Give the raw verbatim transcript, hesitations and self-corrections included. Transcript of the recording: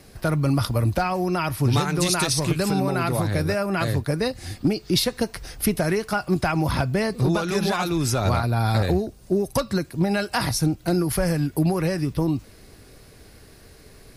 تربى المخبر متاعه ونعرفوا الجد ونعرفوا خدمه ونعرفوا كذا ونعرفوا كذا، مي يشكك في طريقه متاع محاباه وباقي على الوزاره وعلى وقلت لك من الاحسن انه فهم الامور هذه